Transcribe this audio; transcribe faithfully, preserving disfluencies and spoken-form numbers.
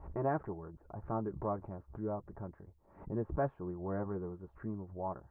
And afterwards, I found it broadcast throughout the country, and especially wherever there was a stream of water.